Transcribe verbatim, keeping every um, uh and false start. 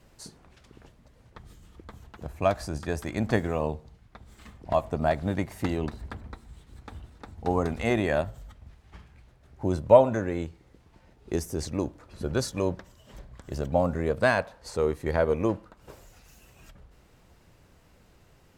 The flux is just the integral of the magnetic field over an area whose boundary is this loop. So this loop is a boundary of that. So if you have a loop